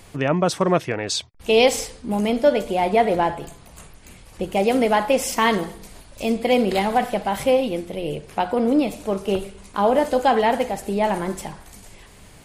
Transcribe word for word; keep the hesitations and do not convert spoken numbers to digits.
de ambas formaciones. Que es momento de que haya debate, de que haya un debate sano entre Emiliano García Paje y entre Paco Núñez, porque ahora toca hablar de Castilla-La Mancha.